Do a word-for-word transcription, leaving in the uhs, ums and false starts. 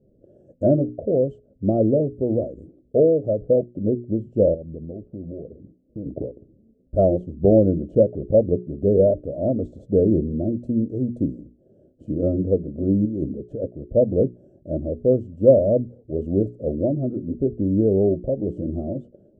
And of course, my love for writing. All have helped to make this job the most rewarding." End quote. Pallas was born in the Czech Republic the day after Armistice Day in nineteen eighteen. She earned her degree in the Czech Republic, and her first job was with a one hundred fifty-year-old publishing house